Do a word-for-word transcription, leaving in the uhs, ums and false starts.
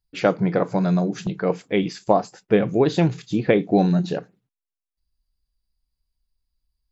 Чат микрофона наушников Ace Fast T восемь в тихой комнате.